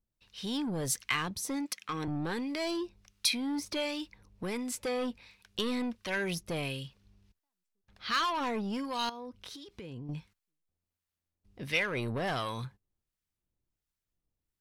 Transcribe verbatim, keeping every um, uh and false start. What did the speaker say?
He was absent on Monday, Tuesday, Wednesday, and Thursday. How are you all keeping? Very well.